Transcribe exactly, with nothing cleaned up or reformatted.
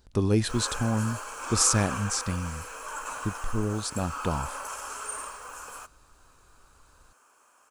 The lace was torn, the satin stained, with pearls knocked off.